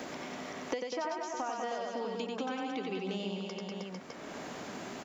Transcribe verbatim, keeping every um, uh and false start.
The child's father, who declined to be named,